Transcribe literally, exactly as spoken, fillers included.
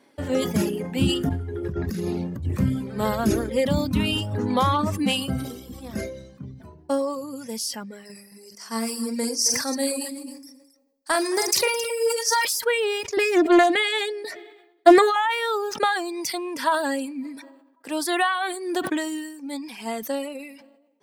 wherever they be. Dream a little dream of me. Oh, the summertime is coming, and the trees are sweetly blooming, and the wild mountain thyme grows around the blooming heather.